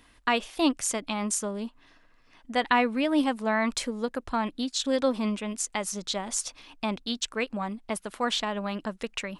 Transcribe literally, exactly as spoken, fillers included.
"I think," said Anne slowly, "that I really have learned to look upon each little hindrance as a jest, and each great one as the foreshadowing of victory."